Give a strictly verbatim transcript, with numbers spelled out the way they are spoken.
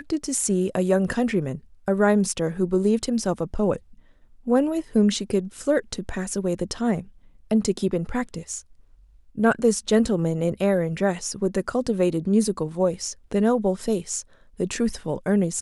expected to see a young countryman, a rhymester who believed himself a poet, one with whom she could flirt to pass away the time, and to keep in practice. Not this gentleman in air and dress, with the cultivated musical voice, the noble face, the truthful, earnest